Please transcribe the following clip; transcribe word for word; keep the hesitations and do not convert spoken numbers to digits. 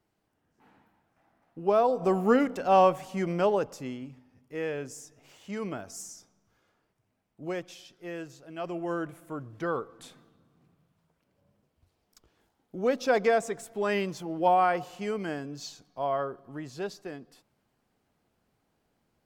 Well, the root of humility is humus, which is another word for dirt. Which, I guess, explains why humans are resistant